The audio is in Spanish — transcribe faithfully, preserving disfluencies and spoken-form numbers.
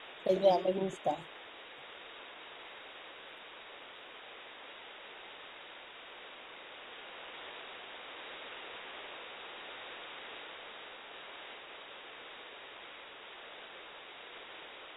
La idea me gusta.